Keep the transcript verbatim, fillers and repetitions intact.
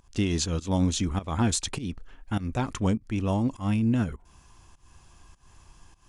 Dears, as long as you have a house to keep, and that won't be long, I know.